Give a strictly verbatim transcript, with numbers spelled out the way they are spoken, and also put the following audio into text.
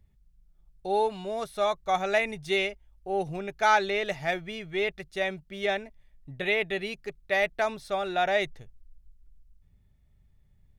ओ मोसँ कहलनि जे ओ हुनका लेल हैवीवेट चैम्पियन ड्रेडरिक टैटमसँ लड़थि।